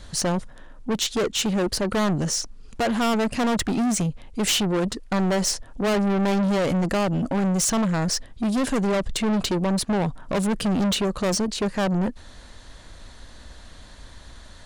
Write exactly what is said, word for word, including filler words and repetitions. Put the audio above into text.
herself, which yet she hopes are groundless. But, however, cannot be easy, if she would, unless, while you remain here in the garden, or in this summer-house, you give her the opportunity once more of looking into your closet, your cabinet,